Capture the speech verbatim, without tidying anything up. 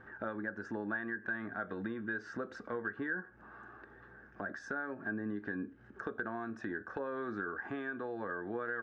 Uh, we got this little lanyard thing. I believe this slips over here like so, and then you can clip it on to your clothes or handle or whatever.